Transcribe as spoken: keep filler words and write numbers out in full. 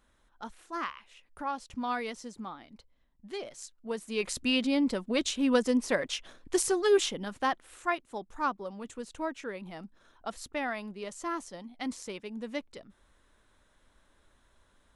A flash crossed Marius's mind. This was the expedient of which he was in search, the solution of that frightful problem which was torturing him, of sparing the assassin and saving the victim.